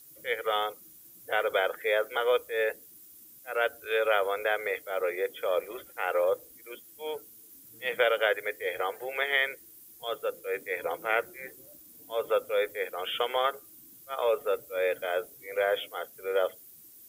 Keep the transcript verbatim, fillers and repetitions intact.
تهران در برخی از مقاطع تردد روان در محورهای چالوس، هرات، پیروزکوه، محور قدیم تهران بومهن، آزادراه تهران پردیس، آزادراه تهران شمال و آزادراه قزوین رشت مسیر رفت.